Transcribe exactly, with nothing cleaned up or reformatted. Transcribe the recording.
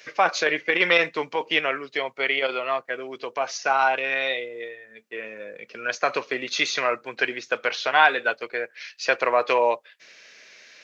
faccia riferimento un pochino all'ultimo periodo, no, che ha dovuto passare e che, che non è stato felicissimo dal punto di vista personale, dato che si è trovato